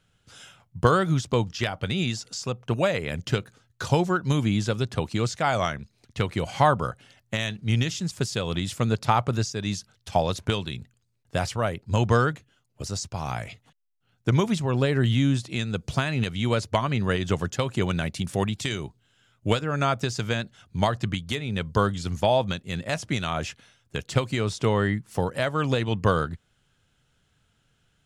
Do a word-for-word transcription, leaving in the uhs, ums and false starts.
Berg, who spoke Japanese, slipped away and took covert movies of the Tokyo skyline, Tokyo Harbor, and munitions facilities from the top of the city's tallest building. That's right, Moe Berg was a spy. The movies were later used in the planning of U S bombing raids over Tokyo in nineteen forty-two. Whether or not this event marked the beginning of Berg's involvement in espionage, the Tokyo story forever labeled Berg